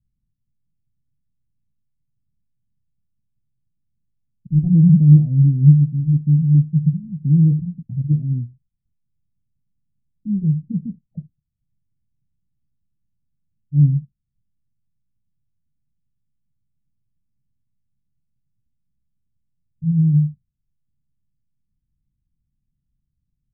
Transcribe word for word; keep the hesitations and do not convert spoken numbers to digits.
Nó đừng mang tài liệu gì được được được được được tài liệu gì. Ừ. Ừ.